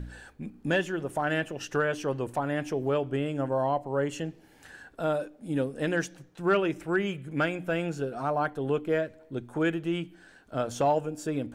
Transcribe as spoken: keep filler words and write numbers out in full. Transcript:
measure the financial stress or the financial well-being of our operation. Uh, you know, and there's th really three main things that I like to look at: liquidity, uh, solvency, and